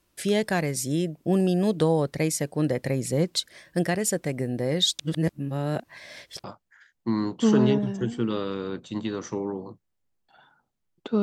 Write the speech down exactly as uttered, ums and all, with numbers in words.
fiecare zi, un minut, două, trei secunde, treizeci, în care să te gândești... Mm, 瞬间就失去了经济的收入。